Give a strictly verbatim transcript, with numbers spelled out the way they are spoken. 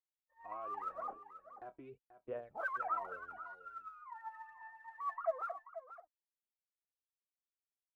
Audio. Happy Jack Down.